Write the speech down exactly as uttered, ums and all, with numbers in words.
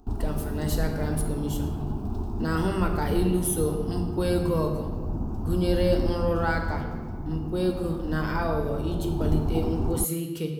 ka Financial Crimes Commission na-ahụ maka ịlụso mpụ ego ọgụ, gụnyere nrụrụ aka, mpụ ego na aghụghọ iji kwalite nkwụsi ike.